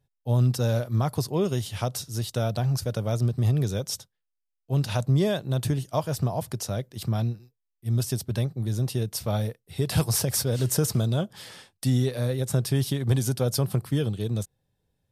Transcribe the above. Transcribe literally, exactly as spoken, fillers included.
Und äh, Markus Ulrich hat sich da dankenswerterweise mit mir hingesetzt und hat mir natürlich auch erstmal aufgezeigt, ich meine, ihr müsst jetzt bedenken, wir sind hier zwei heterosexuelle Cis-Männer, die äh, jetzt natürlich hier über die Situation von Queeren reden. Das